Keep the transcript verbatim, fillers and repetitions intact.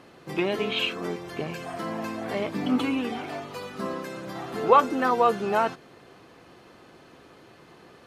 very short, guys. Kaya enjoy your life. Wag na wag na